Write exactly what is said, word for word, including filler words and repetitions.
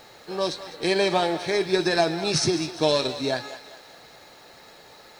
el Evangelio de la misericordia.